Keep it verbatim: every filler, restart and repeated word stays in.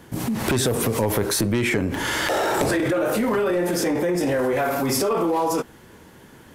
piece of, of exhibition. So you've done a few really interesting things in here. We have, we still have the walls of